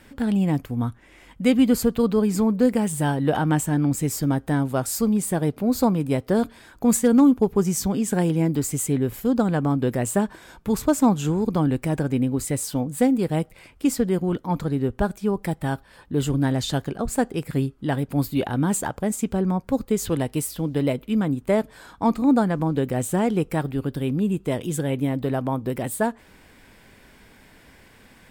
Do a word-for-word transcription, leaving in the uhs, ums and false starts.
Par Lina Touma. Début de ce tour d'horizon de Gaza, le Hamas a annoncé ce matin avoir soumis sa réponse au médiateur concernant une proposition israélienne de cesser le feu dans la bande de Gaza pour soixante jours dans le cadre des négociations indirectes qui se déroulent entre les deux parties au Qatar. Le journal Al-Sharq Al-Awsat écrit « La réponse du Hamas a principalement porté sur la question de l'aide humanitaire entrant dans la bande de Gaza, l'écart du retrait militaire israélien de la bande de Gaza,